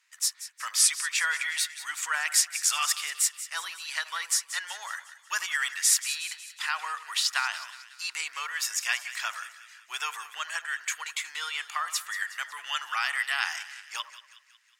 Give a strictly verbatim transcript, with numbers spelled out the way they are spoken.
From superchargers, roof racks, exhaust kits, L E D headlights, and more. Whether you're into speed, power, or style, eBay Motors has got you covered. With over one hundred twenty-two million parts for your number one ride or die, you'll...